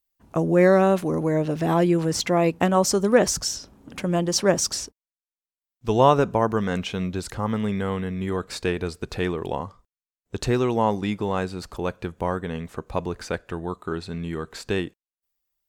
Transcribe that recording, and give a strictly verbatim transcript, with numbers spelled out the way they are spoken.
aware of. We're aware of the value of a strike and also the risks, tremendous risks. The law that Barbara mentioned is commonly known in New York State as the Taylor Law. The Taylor Law legalizes collective bargaining for public sector workers in New York State.